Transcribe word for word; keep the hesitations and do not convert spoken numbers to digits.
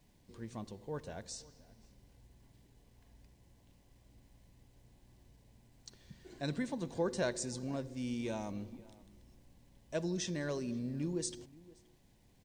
prefrontal cortex. And the prefrontal cortex is one of the um, evolutionarily newest